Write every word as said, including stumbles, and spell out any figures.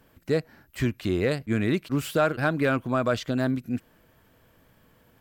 de Türkiye'ye yönelik Ruslar hem Genelkurmay Başkanı hem